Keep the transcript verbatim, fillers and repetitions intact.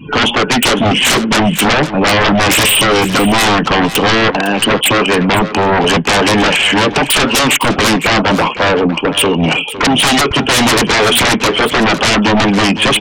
constater qu'il y a une fuite dans le toit. Alors, on a juste euh, donné un contrat à Toiture Raymond pour réparer la fuite. Pour que ça devienne jusqu'au printemps avant de refaire une toiture neuve. Comme ça, là, toute une réparation a été faite en attendant deux mille vingt-six.